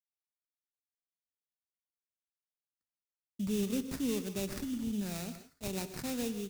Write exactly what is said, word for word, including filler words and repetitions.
De retour d'Afrique du Nord, elle a travaillé